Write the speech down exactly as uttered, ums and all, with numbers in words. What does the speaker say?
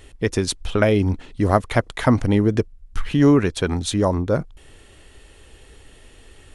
It is plain you have kept company with the Puritans yonder."